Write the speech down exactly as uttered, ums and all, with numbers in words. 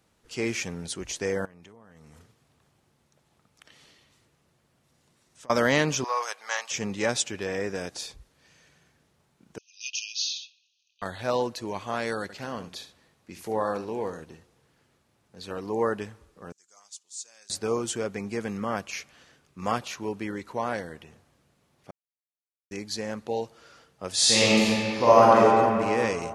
which they are enduring. Father Angelo had mentioned yesterday that the religious are held to a higher account before our Lord. As our Lord, or the Gospel says, those who have been given much, much will be required. The example of Saint Claude de Combier,